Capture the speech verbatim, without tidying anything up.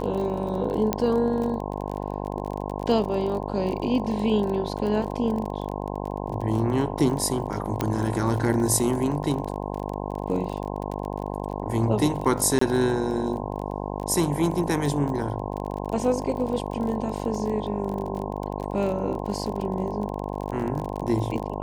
Uh, então, está bem, ok. E de vinho, se calhar tinto. Vinho tinto, sim, para acompanhar aquela carne assim, vinho tinto. Pois. Vinho tá tinto bem. Pode ser... Uh... Sim, vinho tinto é mesmo o melhor. Ah, sabes o que é que eu vou experimentar fazer uh, para, para sobremesa? Hum, diz. E,